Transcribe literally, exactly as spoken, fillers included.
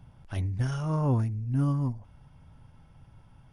I know, I know.